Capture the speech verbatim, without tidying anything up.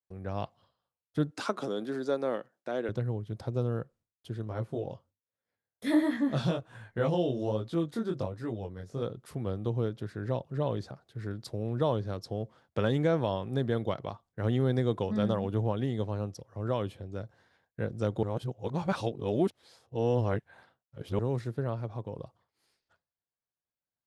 你知道，就他可能就是在那儿待着，但是我觉得他在那儿就是埋伏我。然后我就这就导致我每次出门都会就是绕绕一下，就是从绕一下，从本来应该往那边拐吧，然后因为那个狗在那儿，我就往另一个方向走，然后绕一圈再再过，然后就我害怕狗的，我哦还有时候是非常害怕狗的。